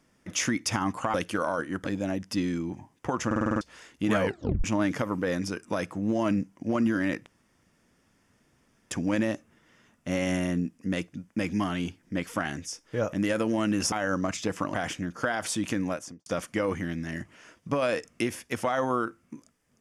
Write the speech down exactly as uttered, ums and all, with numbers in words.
treat town crop like your art, your play, than I do portrait. You know, right. Originally in cover bands, like one one you're in it to win it and make make money, make friends. Yeah. And the other one is hire a much different passion in your craft, so you can let some stuff go here and there. But if if I were